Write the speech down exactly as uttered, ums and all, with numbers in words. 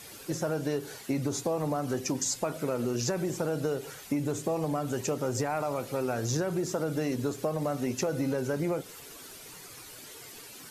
سره د دوستانو منځ چوک سپک کړل ژبې سره د دوستانو منځ چاته زیاړه وکړله ژبې سره د دوستانو منځ چا دی لزري وکړه